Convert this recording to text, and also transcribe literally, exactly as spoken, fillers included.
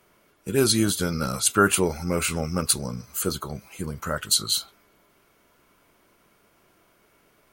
It is used in uh, spiritual, emotional, mental, and physical healing practices.